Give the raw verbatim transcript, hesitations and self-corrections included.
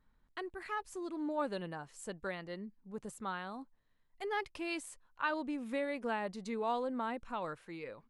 And perhaps a little more than enough, said Brandon, with a smile. In that case, I will be very glad to do all in my power for you.